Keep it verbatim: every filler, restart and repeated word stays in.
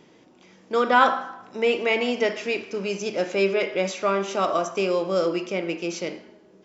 no doubt make many the trip to visit a favourite restaurant shop or stay over a weekend vacation